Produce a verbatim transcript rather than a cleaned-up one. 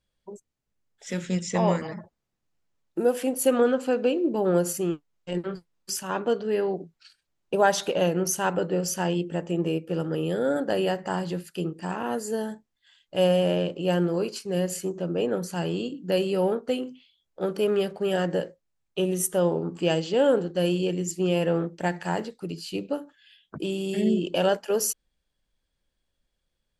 seu fim de Ó, semana? meu fim de semana foi bem bom, assim. É, no sábado eu, eu acho que é, no sábado eu saí para atender pela manhã, daí à tarde eu fiquei em casa, é, e à noite, né, assim também não saí. Daí ontem, ontem minha cunhada, eles estão viajando, daí eles vieram para cá de Curitiba Hum, e ela trouxe